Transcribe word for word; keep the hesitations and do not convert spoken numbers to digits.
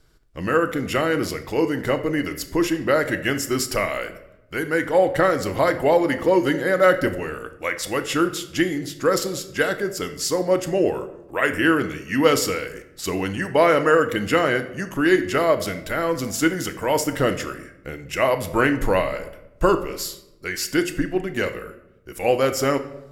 American Giant is a clothing company that's pushing back against this tide. They make all kinds of high-quality clothing and activewear, like sweatshirts, jeans, dresses, jackets, and so much more, right here in the U S A. So when you buy American Giant, you create jobs in towns and cities across the country. And jobs bring pride, purpose. They stitch people together. If all that sounds...